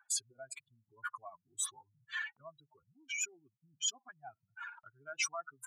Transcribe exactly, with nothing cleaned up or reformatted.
собирать какие-нибудь лав-клабы условно. И он такой, ну все, ну, все понятно. А когда чувак